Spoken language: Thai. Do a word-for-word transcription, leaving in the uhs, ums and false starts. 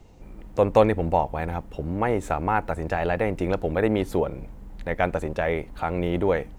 ต้นๆที่ผมบอกไว้นะครับผมไม่สามารถตัดสินใจอะไรได้จริงๆและผมไม่ได้มีส่วนในการตัดสินใจครั้งนี้ด้วย